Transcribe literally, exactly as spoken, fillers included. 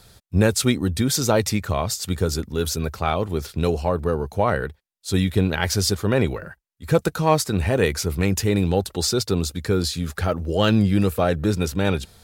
NetSuite reduces I T costs because it lives in the cloud with no hardware required, so you can access it from anywhere. You cut the cost and headaches of maintaining multiple systems because you've got one unified business management.